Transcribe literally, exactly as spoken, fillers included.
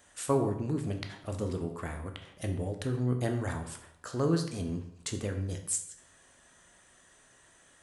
forward movement of the little crowd, and Walter and Ralph closed in to their midst.